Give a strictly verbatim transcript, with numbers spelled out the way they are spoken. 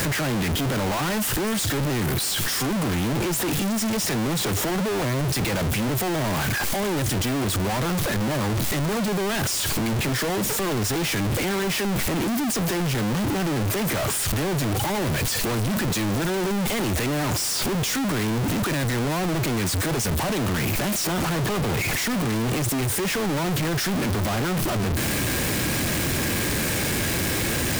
Trying to keep it alive? Here's good news. TruGreen is the easiest and most affordable way to get a beautiful lawn. All you have to do is water and mow, and we'll do the rest. Weed control, fertilization, aeration, and even some things you might not even think of. They'll do all of it, while you could do literally anything else. With TruGreen, you could have your lawn looking as good as a putting green. That's not hyperbole. TruGreen is the official lawn care treatment provider of the...